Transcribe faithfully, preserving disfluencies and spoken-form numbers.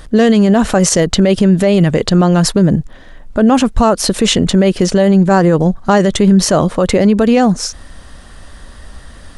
Learning enough, I said, to make him vain of it among us women, but not of parts sufficient to make his learning valuable either to himself or to anybody else.